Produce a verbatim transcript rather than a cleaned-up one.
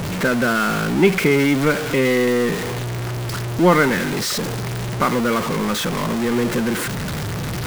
da Nick Cave e Warren Ellis. Parlo della colonna sonora, ovviamente del film.